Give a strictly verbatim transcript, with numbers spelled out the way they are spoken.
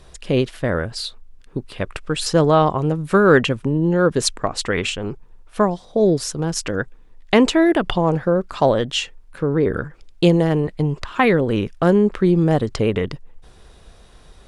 Kate Ferris, who kept Priscilla on the verge of nervous prostration for a whole semester, entered upon her college career in an entirely unpremeditated